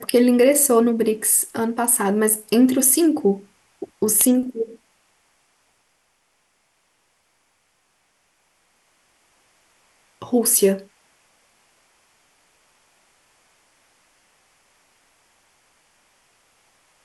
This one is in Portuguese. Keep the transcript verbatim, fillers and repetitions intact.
Porque ele ingressou no BRICS ano passado, mas entre os cinco, os cinco. Rússia.